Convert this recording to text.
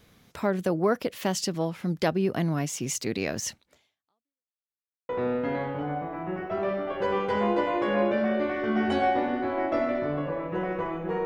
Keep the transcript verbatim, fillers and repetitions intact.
part of the Work It Festival from W N Y C Studios.